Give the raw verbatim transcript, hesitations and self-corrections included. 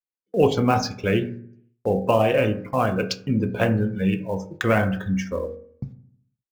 automatically or by a pilot independently of ground control.